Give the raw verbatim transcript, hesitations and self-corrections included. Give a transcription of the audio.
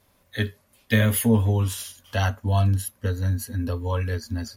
It therefore holds that one's presence in the world is necessary.